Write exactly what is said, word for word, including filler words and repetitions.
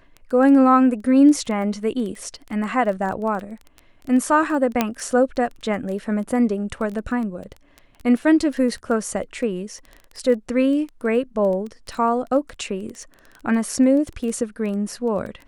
going along the green strand to the east and the head of that water, and saw how the bank sloped up gently from its ending toward the pine wood, in front of whose close-set trees stood three great, bold, tall oak trees on a smooth piece of green sward.